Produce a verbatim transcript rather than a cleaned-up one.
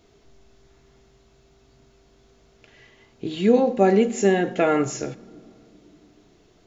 йол полиция танцев